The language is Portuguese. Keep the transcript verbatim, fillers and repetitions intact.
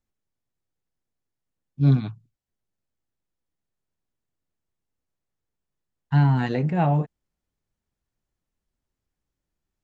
Hum. Ah, legal.